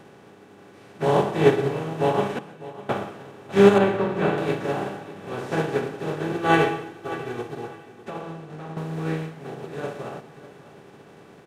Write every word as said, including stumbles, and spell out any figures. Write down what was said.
Một tiền một chưa ai công nhận gì cả, và xây dựng cho đến nay là được một trăm năm mươi mộ gia phả.